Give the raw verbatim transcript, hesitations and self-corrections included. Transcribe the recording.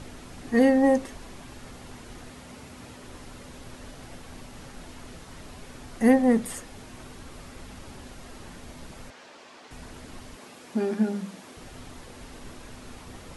Evet. Evet. Hı hı.